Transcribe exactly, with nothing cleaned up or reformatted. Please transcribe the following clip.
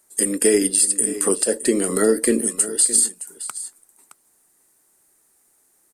engaged in protecting American interests.